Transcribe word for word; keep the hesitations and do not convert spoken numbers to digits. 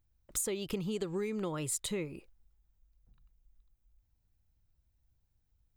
so you can hear the room noise too.